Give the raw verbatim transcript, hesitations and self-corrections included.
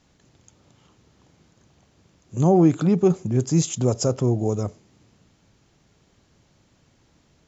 новые клипы две тысячи двадцатого года